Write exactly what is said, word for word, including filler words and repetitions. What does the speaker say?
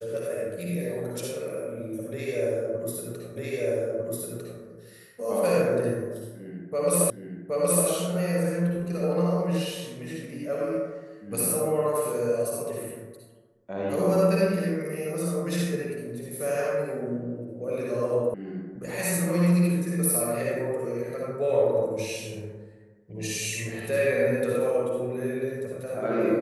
احكِ لي هو كان شغال القبلية والنُص هو فاهم الدنيا. فبس فبس عشان هي زي ما أنت بتقول كده هو أنا آه مش مش جديد أوي، بس أول مرّة أعرف أستلطف الفلوس. هو ادّاني كلم يعني مثلًا مش ادّاني كلمتين فاهمني وقال لي ده غلط، بحيث إن هو يدّيني كلمتين بس على الهادي برضه إحنا كبار برضه مش مش محتاج إن أنت تقعد تقول إيه اللي أنت بتعمله ده.